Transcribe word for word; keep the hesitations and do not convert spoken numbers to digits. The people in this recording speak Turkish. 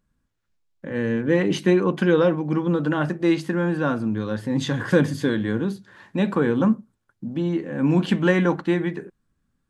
Ee, ve işte oturuyorlar, bu grubun adını artık değiştirmemiz lazım diyorlar. Senin şarkılarını söylüyoruz. Ne koyalım? Bir e, Mookie Blaylock diye bir